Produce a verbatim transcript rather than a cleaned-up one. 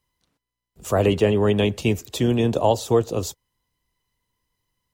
Friday, January nineteenth, tune into all sorts of